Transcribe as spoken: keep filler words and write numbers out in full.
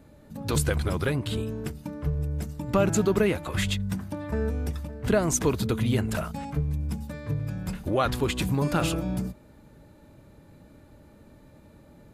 Dostępne od ręki. Bardzo dobra jakość. Transport do klienta. Łatwość w montażu.